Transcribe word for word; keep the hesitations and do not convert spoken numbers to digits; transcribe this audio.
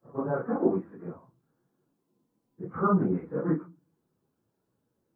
about that a couple weeks ago. It permeates every